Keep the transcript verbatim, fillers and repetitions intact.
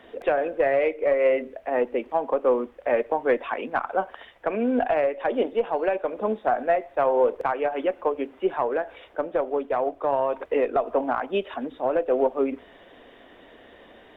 長者嘅誒地方嗰度誒幫佢睇牙啦。咁誒睇完之後咧，咁通常咧就大約係一個月之後咧，咁就會有個誒流動牙醫診所咧就會去。